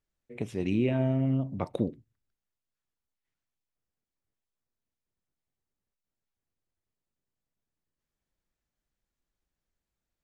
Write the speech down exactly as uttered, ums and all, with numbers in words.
que sería Bakú.